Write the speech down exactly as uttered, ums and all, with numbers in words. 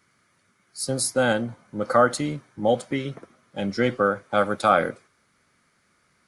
Since then, McCarty, Maltby and Draper have retired.